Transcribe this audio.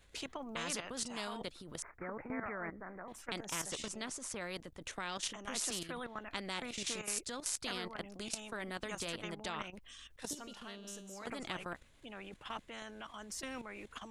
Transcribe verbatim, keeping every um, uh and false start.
People made as it, it was known that he was still injured, and as it was necessary that the trial should and proceed, really and that he should still stand at least for another day in the dock, because sometimes it's more than like, ever, you know, you pop in on Zoom or you come